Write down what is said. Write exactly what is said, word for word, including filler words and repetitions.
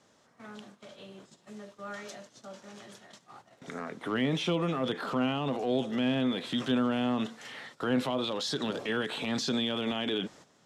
crown of the age, and the glory of children is their father. All right, grandchildren are the crown of old men, like you've been around. Grandfathers, I was sitting with Eric Hansen the other night at a